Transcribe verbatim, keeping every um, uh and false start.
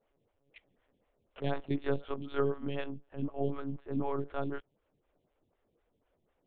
Can't you just observe men and omens in order to understand?